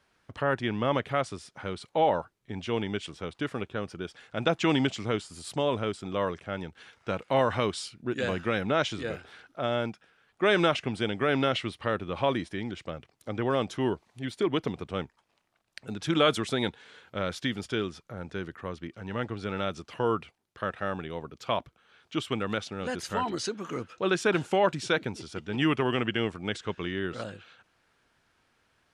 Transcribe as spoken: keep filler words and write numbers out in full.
a party in Mama Cass's house or in Joni Mitchell's house. Different accounts of this. And that Joni Mitchell's house is a small house in Laurel Canyon that Our House, written yeah. by Graham Nash, is yeah. about. And Graham Nash comes in, and Graham Nash was part of the Hollies, the English band, and they were on tour. He was still with them at the time. And the two lads were singing, uh, Stephen Stills and David Crosby, and your man comes in and adds a third part harmony over the top, just when they're messing around. Let's this form a supergroup. Well, they said in forty seconds, they said they knew what they were going to be doing for the next couple of years. Right.